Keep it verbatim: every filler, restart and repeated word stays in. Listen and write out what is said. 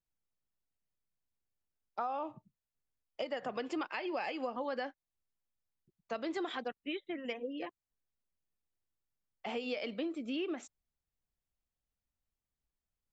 اه. ايه ده؟ طب انت ما ايوه ايوه هو ده. طب انت ما حضرتيش اللي هي، هي البنت دي مس...